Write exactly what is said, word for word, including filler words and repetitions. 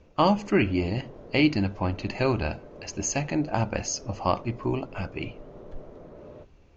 After a year, Aidan appointed Hilda as the second abbess of Hartlepool Abbey.